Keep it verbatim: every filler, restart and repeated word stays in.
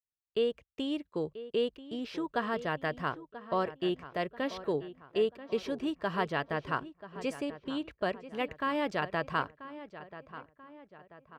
एक तीर को एक ईशु कहा जाता था और एक तरकश को एक इशुधि कहा जाता था, जिसे पीठ पर लटकाया जाता था।